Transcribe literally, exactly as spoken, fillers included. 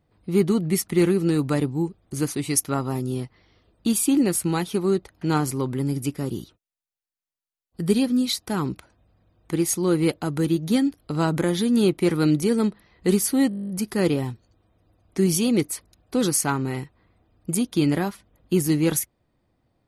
ведут беспрерывную борьбу за существование и сильно смахивают на озлобленных дикарей. Древний штамп. При слове «абориген» воображение первым делом рисует дикаря. Туземец — то же самое. Дикий нрав, изуверский